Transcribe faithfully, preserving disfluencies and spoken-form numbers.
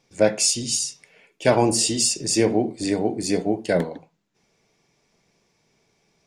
Vaxis, quarante-six, zéro zéro zéro Cahors.